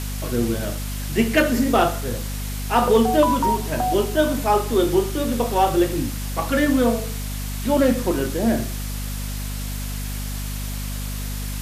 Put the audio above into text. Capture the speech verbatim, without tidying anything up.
फंसे हुए हैं। दिक्कत इसी बात से है, आप बोलते हो कि झूठ है, बोलते हो कि फालतू है, बोलते हो कि बकवास है, लेकिन पकड़े हुए हो, क्यों नहीं छोड़ देते हैं?